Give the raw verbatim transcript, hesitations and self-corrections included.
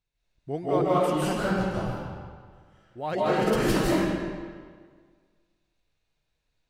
뭔가 익숙하다. 와이드